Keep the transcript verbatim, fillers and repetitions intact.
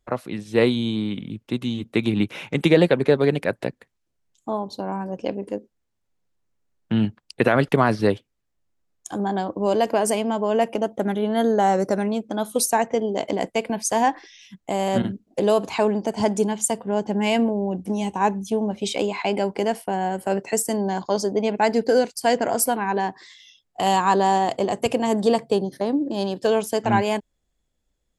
يعرف ازاي يبتدي يتجه ليه. انت جالك قبل كده باجنك اتاك؟ اه بصراحة جات لي قبل كده. امم اتعاملت معاه ازاي؟ اما انا بقول لك بقى زي ما بقول لك كده بتمارين ال... بتمارين التنفس ساعة ال... الاتاك نفسها. امم آه، اللي هو بتحاول انت تهدي نفسك، اللي هو تمام والدنيا هتعدي ومفيش اي حاجة وكده. ف... فبتحس ان خلاص الدنيا بتعدي وتقدر تسيطر اصلا على آه على الاتاك انها تجيلك تاني، فاهم؟ يعني بتقدر تسيطر امم عليها.